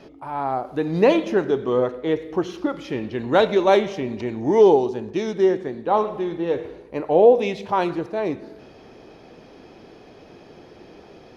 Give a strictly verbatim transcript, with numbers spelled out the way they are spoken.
uh, the nature of the book is prescriptions and regulations and rules and do this and don't do this and all these kinds of things.